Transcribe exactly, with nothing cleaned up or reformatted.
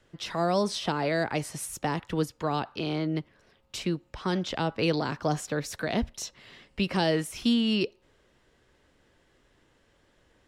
Charles Shire, I suspect, was brought in to punch up a lackluster script because he